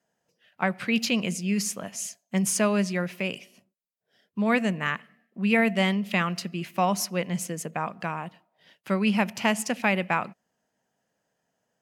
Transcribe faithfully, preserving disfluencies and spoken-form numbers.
Our preaching is useless, and so is your faith. More than that, we are then found to be false witnesses about God, for we have testified about